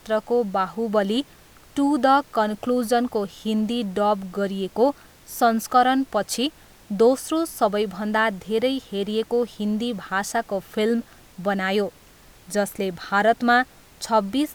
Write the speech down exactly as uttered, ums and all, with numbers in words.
चलचित्रको Baahubali two the कन्क्लुजनको Hindi dub गरिएको संस्करणपछि दोस्रो सबैभन्दा धेरै हेरिएको हिन्दी भाषाको फिल्म बनायो, जसले भारतमा छब्बिस